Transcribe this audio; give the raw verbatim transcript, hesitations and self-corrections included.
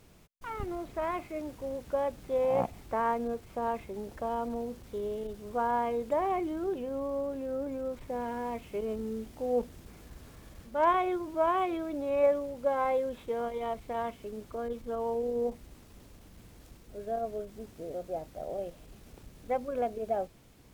Anu sashen kukace, станет Сашенька мутить, Вальда лю-лю-лю-лю Сашеньку. Баю-баю, не ругаю, что я Сашенькой зову. Зову детей, ребята, ой, забыла беда.